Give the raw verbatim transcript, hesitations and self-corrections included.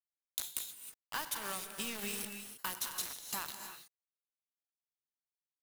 Achọrọ m iri achịcha taa.